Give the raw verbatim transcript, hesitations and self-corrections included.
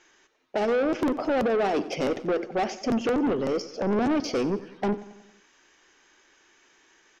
I often collaborated with Western journalists on writing on